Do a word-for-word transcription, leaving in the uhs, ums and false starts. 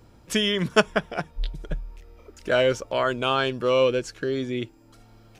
Team. This guy is R nine, bro. That's crazy.